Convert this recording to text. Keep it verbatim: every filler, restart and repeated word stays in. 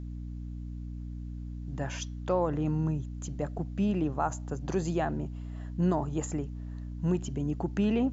Да что ли мы тебя купили вас-то с друзьями, но если мы тебя не купили